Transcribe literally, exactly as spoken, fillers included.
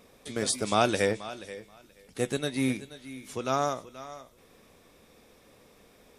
में इस्तेमाल है, कहते ना जी फुला